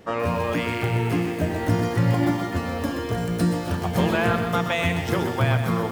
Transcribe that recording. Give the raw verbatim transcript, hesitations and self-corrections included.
I pulled out my banjo after a